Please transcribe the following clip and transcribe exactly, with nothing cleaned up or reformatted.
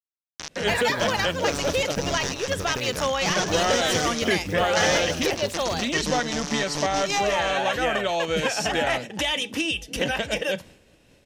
At that point, I feel like the kids could be like, you just buy me a toy. I don't need a glitter on your neck, bro. Like, give me a toy. Can you just buy me a new P S five, yeah. bro? Like, I don't need all this. Yeah. Daddy Pete, can I get a...